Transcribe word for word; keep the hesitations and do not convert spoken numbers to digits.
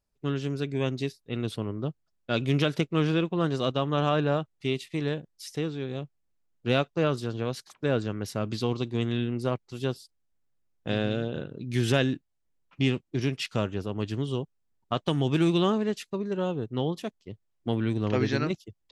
Teknolojimize güveneceğiz eninde sonunda. Ya güncel teknolojileri kullanacağız. Adamlar hala P H P ile site yazıyor ya. React'la yazacaksın, JavaScript'le yazacaksın mesela. Biz orada güvenilirliğimizi arttıracağız. Hı hı. Ee, güzel bir ürün çıkaracağız. Amacımız o. Hatta mobil uygulama bile çıkabilir abi. Ne olacak ki? Mobil uygulama Tabii dediğin ne canım. ki?